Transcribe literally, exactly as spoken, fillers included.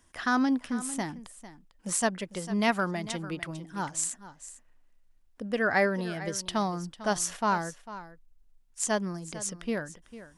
Common consent. The subject is never mentioned between us. The bitter irony of his tone thus far suddenly disappeared.